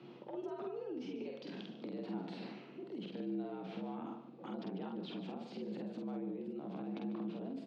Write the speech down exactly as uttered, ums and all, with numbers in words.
unserer Community gibt. In der Tat. Ich bin äh, vor anderthalb Jahren jetzt schon fast hier das erste Mal gewesen auf einer kleinen Konferenz.